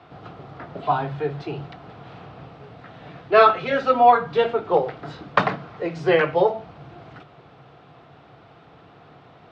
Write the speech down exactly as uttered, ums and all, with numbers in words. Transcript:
five fifteen. Now, here's a more difficult example.